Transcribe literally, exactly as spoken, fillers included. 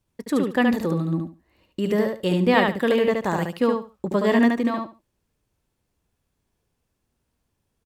ഉത്കണ്ഠ തോന്നുന്നു. ഇത് എന്റെ അടുക്കളയുടെ തറയ്ക്കോ ഉപകരണത്തിനോ